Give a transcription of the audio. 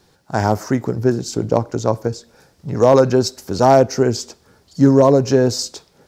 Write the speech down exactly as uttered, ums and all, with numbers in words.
I have frequent visits to a doctor's office, neurologist, physiatrist, urologist,